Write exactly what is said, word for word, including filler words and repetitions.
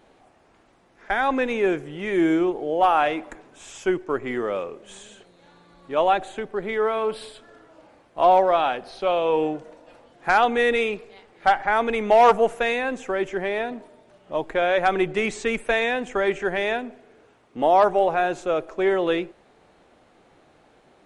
How many of you like superheroes? Y'all like superheroes? All right. So, how many how, how many Marvel fans? Raise your hand. Okay. How many D C fans? Raise your hand. Marvel has uh, clearly